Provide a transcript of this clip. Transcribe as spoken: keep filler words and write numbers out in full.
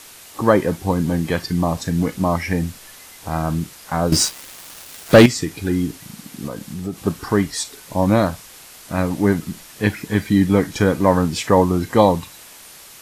great appointment getting Martin Whitmarsh in um, as basically like the, the priest on earth. Uh, with if if you looked at Lawrence Stroll as God,